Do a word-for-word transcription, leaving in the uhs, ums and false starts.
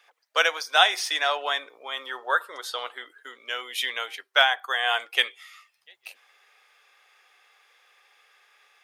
but it was nice, you know, when, when you're working with someone who, who knows you, knows your background, can, can